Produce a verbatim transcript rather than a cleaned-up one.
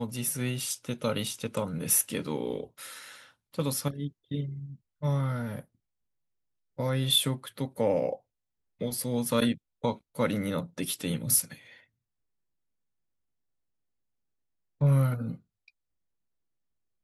自炊してたりしてたんですけど、ちょっと最近、はい、外食とかお惣菜ばっかりになってきていますね。はい。